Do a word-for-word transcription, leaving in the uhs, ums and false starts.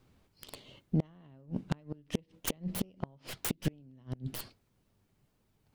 Now I will drift gently off to dreamland.